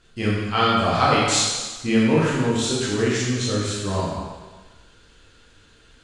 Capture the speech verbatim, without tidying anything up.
In On the Heights, the emotional situations are strong.